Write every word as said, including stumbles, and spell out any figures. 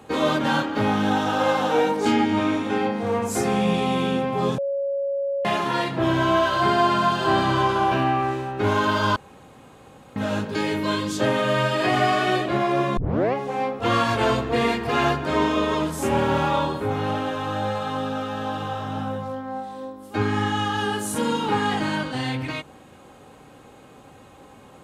Dona Parte, sim, por terra e mar, a do Evangelho para o pecador salvar. Faz soar alegre